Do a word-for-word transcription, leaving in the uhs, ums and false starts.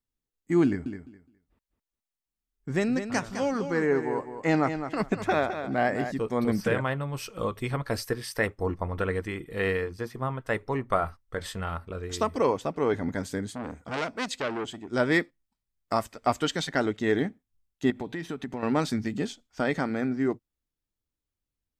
Ιούλιο. Δεν είναι δεν καθόλου είναι περίεργο ένα, ένα μετά να έχει το, τον το θέμα είναι όμως ότι είχαμε καθυστερήσει στα υπόλοιπα μοντέλα, γιατί ε, δεν θυμάμαι τα υπόλοιπα περσινά. Δηλαδή... Στα Pro, στα Pro είχαμε καθυστερήσει. Mm. Αλλά έτσι κι αλλιώς. Δηλαδή αυ, αυτό έσκασε καλοκαίρι και υποτίθεται ότι υπό νορμάλ συνθήκες θα είχαμε εμ δύο